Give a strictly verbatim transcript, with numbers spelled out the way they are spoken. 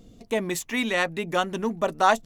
chemistry lab ਦੀ ਗੰਧ ਨੂੰ ਬਰਦਾਸ਼ਤ